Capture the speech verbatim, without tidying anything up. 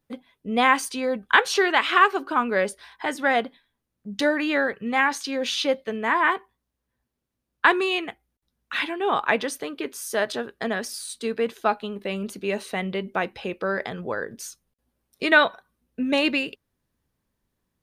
nastier. I'm sure that half of Congress has read dirtier, nastier shit than that. I mean, I don't know. I just think it's such a, an, a stupid fucking thing to be offended by paper and words. You know, maybe